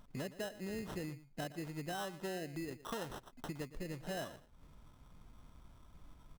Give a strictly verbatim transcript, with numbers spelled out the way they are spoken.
Let that nation that is without God be accursed to the pit of hell.